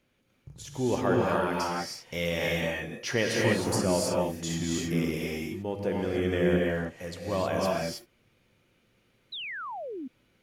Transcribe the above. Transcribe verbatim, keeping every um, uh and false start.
School of Hard Knocks and transformed himself into a multimillionaire as well as